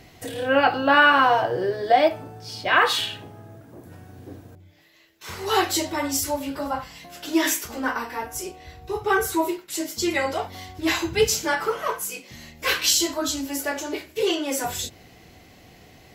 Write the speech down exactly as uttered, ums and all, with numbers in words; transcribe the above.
Tralaleciarz? Płacze pani Słowikowa w gniazdku na akacji, bo pan Słowik przed dziewiątą miał być na kolacji. Tak się godzin wyznaczonych pilnie zawsze.